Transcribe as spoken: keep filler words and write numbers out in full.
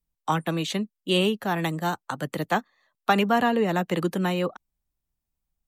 automation, AI కారణంగా అభద్రత, పనిభారాలు ఎలా పెరుగుతున్నాయో